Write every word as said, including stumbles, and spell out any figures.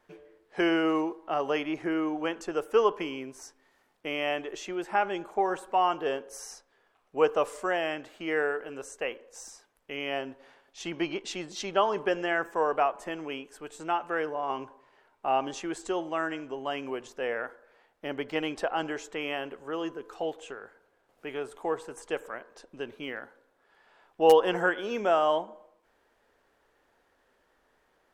who a lady who went to the Philippines, and she was having correspondence with a friend here in the States. And she be, she she'd only been there for about ten weeks, which is not very long, um, and she was still learning the language there and beginning to understand really the culture, because of course it's different than here. Well, in her email,